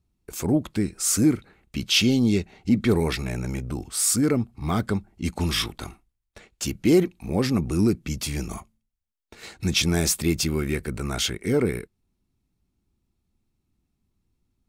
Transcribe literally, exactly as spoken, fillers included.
Фрукты, сыр, печенье и пирожное на меду с сыром, маком и кунжутом. Теперь можно было пить вино. Начиная с третьего века до нашей эры